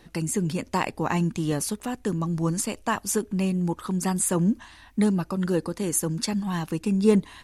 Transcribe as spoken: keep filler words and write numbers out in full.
Cánh rừng hiện tại của anh thì xuất phát từ mong muốn sẽ tạo dựng nên một không gian sống, nơi mà con người có thể sống chan hòa với thiên nhiên